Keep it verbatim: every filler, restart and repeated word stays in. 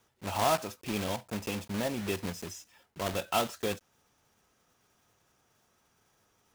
The heart of Peno contains many businesses, while the outskirts